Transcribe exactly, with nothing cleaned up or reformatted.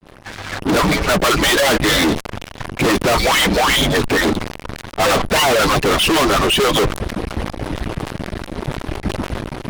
la misma palmera que, que está muy, muy este, adaptada a nuestra zona, ¿no es cierto?